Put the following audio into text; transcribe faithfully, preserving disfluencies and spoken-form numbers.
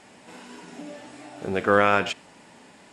in the garage.